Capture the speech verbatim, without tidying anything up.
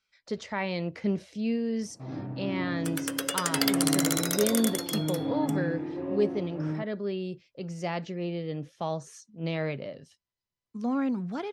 to try and confuse and, uh, you know, sort of win the people over with an incredibly exaggerated and false narrative. Lauren, what